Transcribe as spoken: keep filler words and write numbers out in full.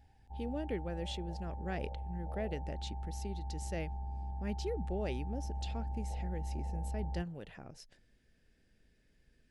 He wondered whether she was not right, and regretted that she proceeded to say, "My dear boy, you mustn't talk these heresies inside Dunwood House."